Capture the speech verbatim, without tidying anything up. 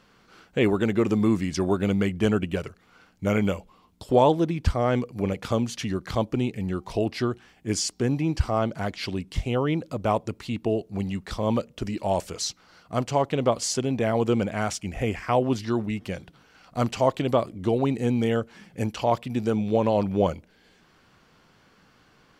Hey, we're going to go to the movies or we're going to make dinner together. No, no, no. Quality time when it comes to your company and your culture is spending time actually caring about the people when you come to the office. I'm talking about sitting down with them and asking, hey, how was your weekend? I'm talking about going in there and talking to them one-on-one.